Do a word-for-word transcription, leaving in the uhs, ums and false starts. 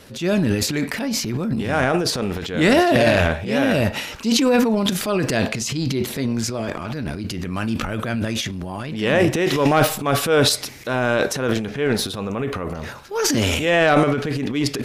journalist Luke Casey, weren't you? Yeah, I am the son of a journalist. Yeah, yeah. yeah. yeah. Did you ever want to follow Dad? Because he did things like, I don't know, he did the Money programme nationwide. Yeah, he? he did. Well, my my first uh, television appearance was on the Money programme. Was it? Yeah, I remember picking. We used to,